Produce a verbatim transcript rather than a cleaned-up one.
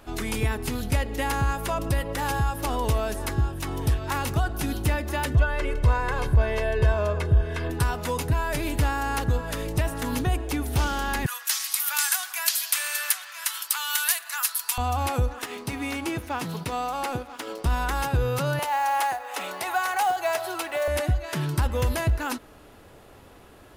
We are together for better, for worse. I go to church and join the choir for your love. I go carry cargo just to make you fine. If I don't get you there, I'll come tomorrow. Even if I forgot, oh yeah. If I don't get you there, I go make come.